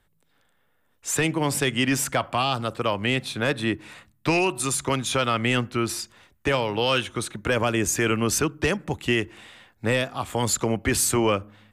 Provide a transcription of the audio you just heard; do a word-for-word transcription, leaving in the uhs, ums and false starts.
sem conseguir escapar naturalmente, né, de todos os condicionamentos teológicos que prevaleceram no seu tempo, porque, né, Afonso, como pessoa